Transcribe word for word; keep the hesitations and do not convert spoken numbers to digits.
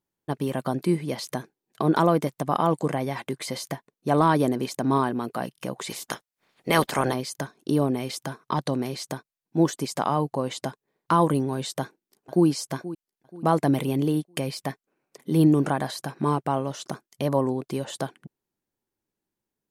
piirakan tyhjästä on aloitettava alkuräjähdyksestä ja laajenevista maailmankaikkeuksista, neutroneista, ioneista, atomeista, mustista aukoista, auringoista, kuista, valtamerien liikkeistä, linnunradasta, maapallosta, evoluutiosta,